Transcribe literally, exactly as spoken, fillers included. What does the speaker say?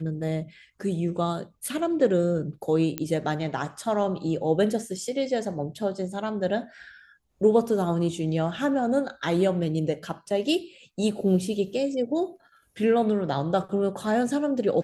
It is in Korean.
는데 그 이유가 사람들은 거의 이제 만약 나처럼 이 어벤져스 시리즈에서 멈춰진 사람들은 로버트 다우니 주니어 하면은 아이언맨인데 갑자기 이 공식이 깨지고 빌런으로 나온다. 그러면 과연 사람들이